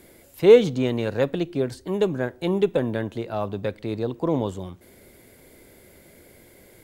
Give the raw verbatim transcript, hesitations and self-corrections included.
Phage D N A replicates independently of the bacterial chromosome.